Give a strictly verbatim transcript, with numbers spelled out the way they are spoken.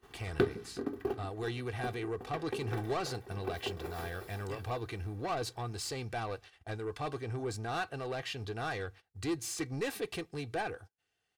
candidates, uh, where you would have a Republican who wasn't an election denier and a yeah. Republican who was on the same ballot, and the Republican who was not an election denier did significantly better